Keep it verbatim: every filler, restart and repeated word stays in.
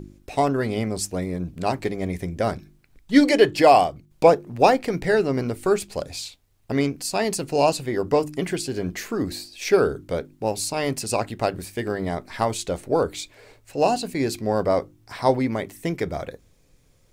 pondering aimlessly and not getting anything done. You get a job! But why compare them in the first place? I mean, science and philosophy are both interested in truth, sure, but while science is occupied with figuring out how stuff works, philosophy is more about how we might think about it.